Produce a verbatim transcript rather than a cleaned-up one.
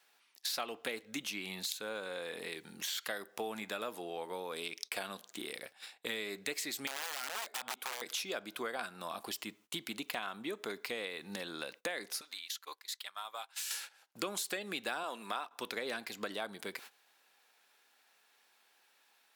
salopette di jeans, eh, scarponi da lavoro e canottiere. Eh, Dexter Smith abitu- ci abitueranno a questi tipi di cambio, perché nel terzo disco, che si chiamava Don't Stand Me Down, ma potrei anche sbagliarmi perché